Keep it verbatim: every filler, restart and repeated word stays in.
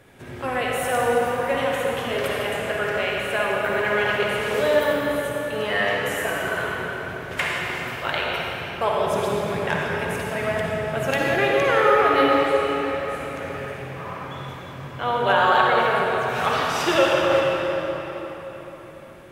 Alright, so we're going to have some kids, I guess, at the birthday, so I'm going to run and get some balloons and some, like, bubbles or something like that for kids to play with. That's what I'm doing right now, and then... Oh well, everyone knows.